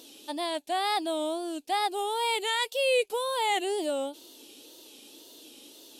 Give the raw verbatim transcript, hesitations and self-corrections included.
あなたの歌声が聞こえるよ。